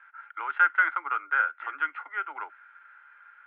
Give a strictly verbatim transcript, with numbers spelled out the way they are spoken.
러시아 입장에선 그런데 전쟁 초기에도 그렇고